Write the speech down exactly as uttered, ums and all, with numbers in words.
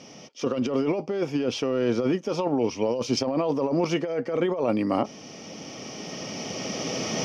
Soc en Jordi López i això és Addictes al Blues, la dosi setmanal de la música que arriba a l'ànima.